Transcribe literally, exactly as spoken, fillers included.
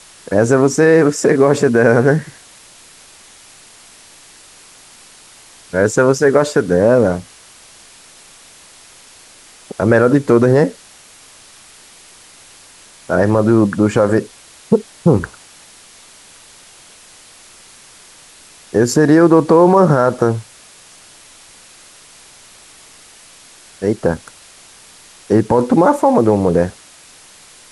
Essa você, você gosta dela, né? Essa você gosta dela. A melhor de todas, né? A irmã do, do chave... Hum. Eu seria o doutor Manhattan. Eita. Ele pode tomar a forma de uma mulher.